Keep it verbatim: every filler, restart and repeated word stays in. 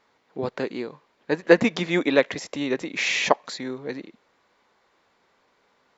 water eel does it does it give you electricity does it shocks you does it